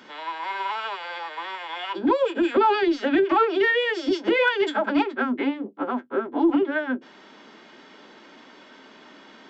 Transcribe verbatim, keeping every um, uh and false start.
Ну,